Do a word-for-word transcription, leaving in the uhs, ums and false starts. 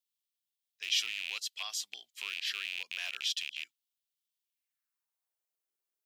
They show you what's possible for ensuring what matters to you.